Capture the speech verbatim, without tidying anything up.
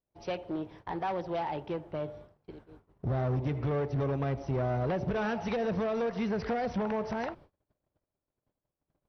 checked me, and that was where I gave birth to the baby. Wow, we give glory to God Almighty. Uh, let's put our hands together for our Lord Jesus Christ one more time.